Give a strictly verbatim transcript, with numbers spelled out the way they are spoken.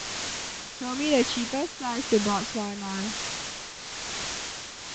Show me the cheapest flights to Botswana.